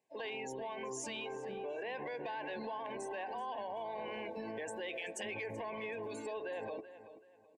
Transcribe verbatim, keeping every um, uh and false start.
Plays one scene, but everybody wants their own. Guess they can take it from you, so they're